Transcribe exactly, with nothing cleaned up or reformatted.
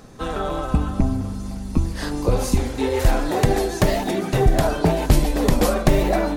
Cause you